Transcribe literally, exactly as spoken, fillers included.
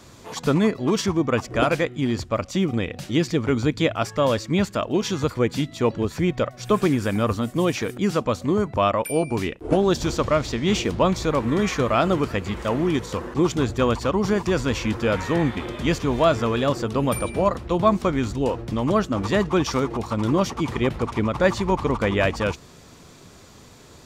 Штаны лучше выбрать карго или спортивные. Если в рюкзаке осталось место, лучше захватить теплый свитер, чтобы не замерзнуть ночью, и запасную пару обуви. Полностью собрав все вещи, вам все равно еще рано выходить на улицу. Нужно сделать оружие для защиты от зомби. Если у вас завалялся дома топор, то вам повезло, но можно взять большой кухонный нож и крепко примотать его к рукояти.